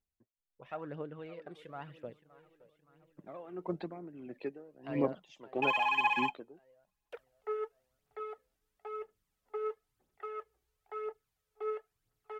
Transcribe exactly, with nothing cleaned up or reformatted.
واحاول اللي هو اللي هو ايه امشي معاها شويه. اه انا كنت بعمل كده لاني ما ايوه رحتش مكان اتعلم فيه كده.